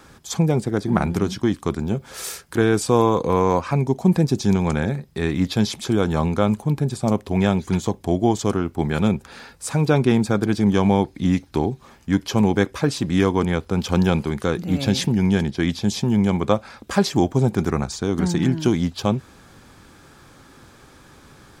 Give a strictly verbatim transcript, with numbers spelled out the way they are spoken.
성장세가 지금 만들어지고 있거든요. 그래서 어, 한국콘텐츠진흥원의 이천십칠 년 연간 콘텐츠 산업 동향 분석 보고서를 보면은 상장 게임사들의 지금 영업이익도 육천오백팔십이억 원이었던 전년도, 그러니까 네. 이천십육 년이죠. 이천십육 년보다 팔십오 퍼센트 늘어났어요. 그래서 음. 일조 이천